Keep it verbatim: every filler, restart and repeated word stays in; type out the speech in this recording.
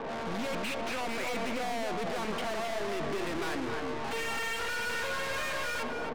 یک جامعه بیا به جان کردن دل من.